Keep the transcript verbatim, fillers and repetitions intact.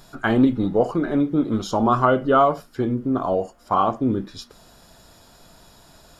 An einigen Wochenenden im Sommerhalbjahr finden auch Fahrten mit historischen